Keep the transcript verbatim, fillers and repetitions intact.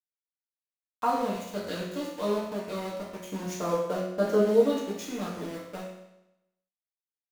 ალბომის ჩაწერის დროს ყველა ფოლკლორულ ასაკებში მუშაობდა, დაძაბულობა ჯგუფში მატულობდა.